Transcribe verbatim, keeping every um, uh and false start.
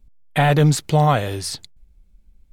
Adam's pliers.